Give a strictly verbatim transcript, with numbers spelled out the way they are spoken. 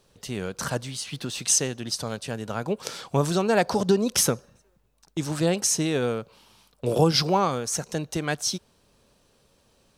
été euh, traduit suite au succès de l'Histoire naturelle des dragons. On va vous emmener à la cour d'Onyx et vous verrez que c'est, euh, on rejoint euh, certaines thématiques